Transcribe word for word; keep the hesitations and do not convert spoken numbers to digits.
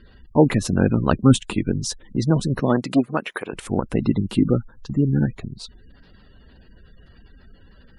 Old Casanova, like most Cubans, is not inclined to give much credit for what they did in Cuba to the Americans.